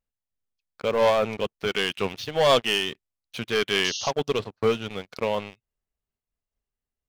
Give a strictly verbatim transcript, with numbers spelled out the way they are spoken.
그러한 것들을 좀 심오하게 주제를 파고들어서 보여주는 그런